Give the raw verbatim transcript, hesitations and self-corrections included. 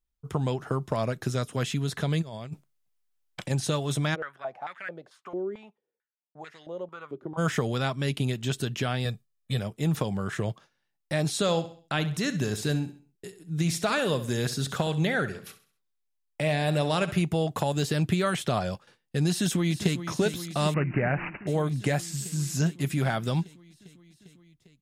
promote her product because that's why she was coming on. And so it was a matter of like, how can I make story with a little bit of a commercial without making it just a giant, you know, infomercial? And so I did this, and the style of this is called narrative. And a lot of people call this N P R style. And this is where you take clips of a guest or guests, if you have them,